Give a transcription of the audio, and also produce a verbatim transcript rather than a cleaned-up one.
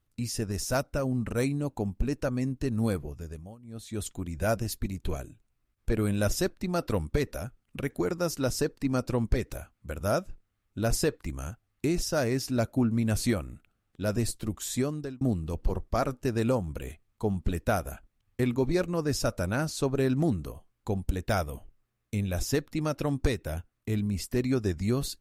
y se desata un reino completamente nuevo de demonios y oscuridad espiritual. Pero en la séptima trompeta, recuerdas la séptima trompeta, ¿verdad? La séptima, esa es la culminación, la destrucción del mundo por parte del hombre, completada. El gobierno de Satanás sobre el mundo, completado. En la séptima trompeta, el misterio de Dios